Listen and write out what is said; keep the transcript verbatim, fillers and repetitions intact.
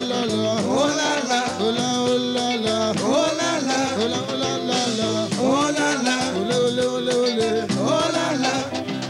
la la, oh la la, oh la oh la la, oh la la, oh la oh la la, oh la la, oh la oh la oh la, oh la la.